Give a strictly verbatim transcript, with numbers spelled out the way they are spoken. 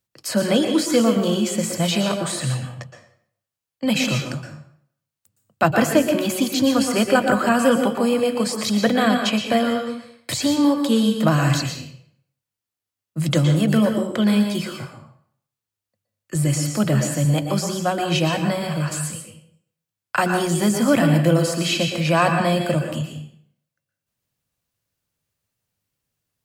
Co nejusilovněji se snažila usnout. Nešlo to. Paprsek měsíčního světla procházel pokojem jako stříbrná čepel přímo k její tváři. V domě bylo úplné ticho. Ze spoda se neozývaly žádné hlasy. Ani ze zhora nebylo slyšet žádné kroky.